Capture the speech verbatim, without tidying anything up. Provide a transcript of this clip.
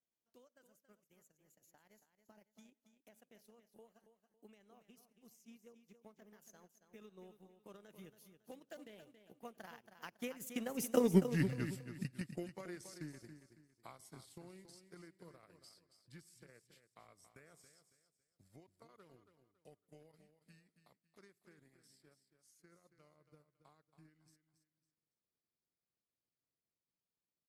todas as providências necessárias para que essa pessoa corra o menor risco possível de contaminação pelo novo coronavírus. Como também, o contrário, aqueles que não estão e que comparecerem às sessões eleitorais de sete às dez votarão. Ocorre que a preferência será dada àqueles